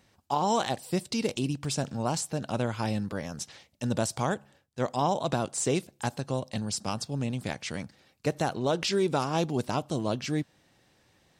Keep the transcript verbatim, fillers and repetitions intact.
All at fifty to eighty percent less than other high-end brands. And the best part? They're all about safe, ethical, and responsible manufacturing. Get that luxury vibe without the luxury.